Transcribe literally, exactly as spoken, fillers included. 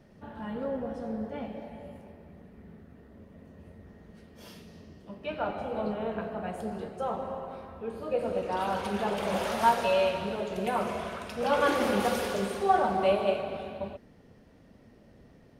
다이어트 하셨는데 어깨가 아픈 거는 아까 말씀드렸죠? 물속에서 내가 동작을 좀 강하게 밀어주면 돌아가는 동작도 좀 수월한데